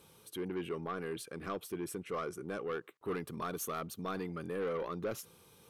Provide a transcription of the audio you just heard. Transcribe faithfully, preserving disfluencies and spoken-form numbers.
to individual miners and helps to decentralize the network, according to Midas Labs mining Monero on Destiny.